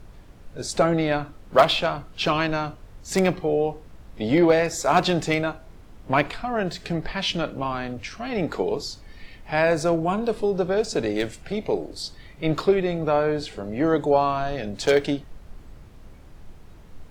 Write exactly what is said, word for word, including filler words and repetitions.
Estonia, Russia, China, Singapore, the U S, Argentina. My current Compassionate Mind training course has a wonderful diversity of peoples, including those from Uruguay and Turkey.